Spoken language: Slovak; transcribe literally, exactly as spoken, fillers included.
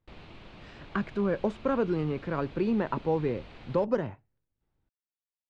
Ak tvoje ospravedlnenie kráľ príjme a povie, dobre,